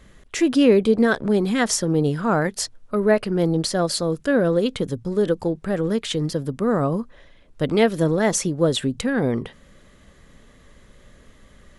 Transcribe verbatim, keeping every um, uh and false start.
Tregear did not win half so many hearts, or recommend himself so thoroughly to the political predilections of the borough, but nevertheless he was returned.